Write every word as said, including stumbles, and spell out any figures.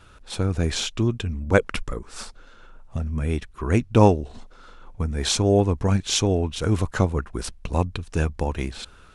So they stood and wept both, and made great dole when they saw the bright swords overcovered with blood of their bodies.